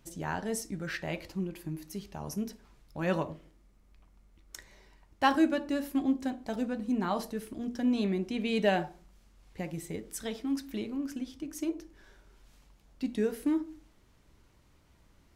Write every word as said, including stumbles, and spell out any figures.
des Jahres übersteigt hundertfünfzigtausend Euro. Darüber, dürfen unter, darüber hinaus dürfen Unternehmen, die weder per Gesetz rechnungspflegungspflichtig sind, die dürfen